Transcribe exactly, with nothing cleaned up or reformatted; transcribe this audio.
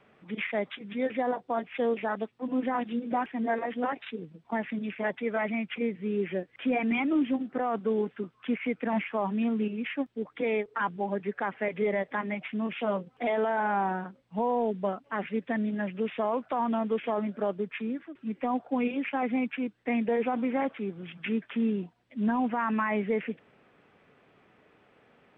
de sete dias, ela pode ser usada no Jardim da Assembleia Legislativa. Com essa iniciativa, a gente visa que é menos um produto que se transforme em lixo, porque a borra de café diretamente no solo, ela rouba as vitaminas do solo, tornando o solo improdutivo. Então, com isso, a gente tem dois objetivos, de que não vá mais esse